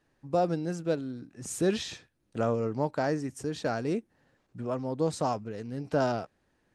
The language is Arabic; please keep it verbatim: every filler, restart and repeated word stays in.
بقى بالنسبة للسيرش، لو الموقع عايز يتسيرش عليه بيبقى الموضوع صعب، لان انت